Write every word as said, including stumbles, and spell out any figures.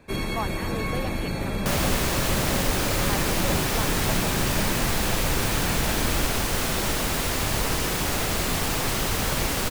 ก่อนหน้านี้ก็ยังเห็นทาง